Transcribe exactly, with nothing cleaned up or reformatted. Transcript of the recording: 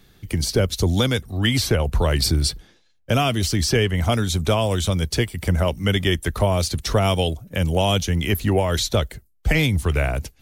taking steps to limit resale prices. And obviously saving hundreds of dollars on the ticket can help mitigate the cost of travel and lodging if you are stuck paying for that.